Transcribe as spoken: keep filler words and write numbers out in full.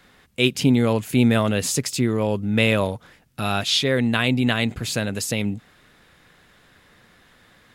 eighteen-year-old female and a sixty-year-old male uh, share ninety-nine percent of the same